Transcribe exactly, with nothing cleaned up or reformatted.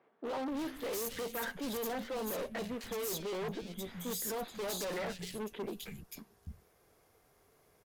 Longyearbyen fait partie de l'Informal Advisory Board du site lanceur d'alerte WikiLeaks.